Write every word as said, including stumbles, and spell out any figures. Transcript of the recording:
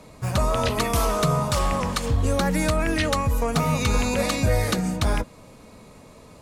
You are the only one for me.